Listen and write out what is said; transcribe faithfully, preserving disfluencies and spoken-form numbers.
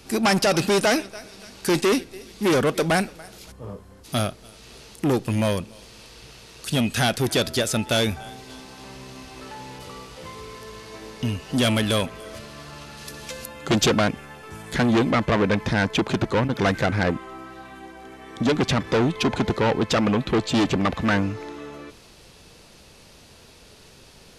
cứ ban cho từ phi tới cứ tí vì ở rốt tập bán ờ lục một nhầm thà thu chợt chợ sân tơ giờ mình lộnคุณเจ้าบ้านข้างยืงบางประเวดังทาจุบขึ้นตะก้อในกลางการหายยืงกระชับตื้อจุบขึ้นตะก้อไว้จำมันนุ่งทัวเชียจำนำขมัง